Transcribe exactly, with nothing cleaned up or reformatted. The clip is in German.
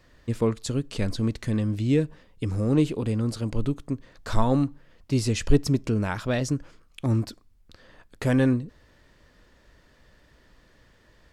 Erfolg zurückkehren. Somit können wir im Honig oder in unseren Produkten kaum diese Spritzmittel nachweisen und können